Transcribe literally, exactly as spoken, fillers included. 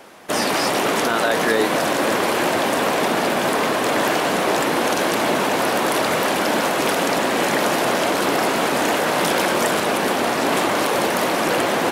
It's not that great.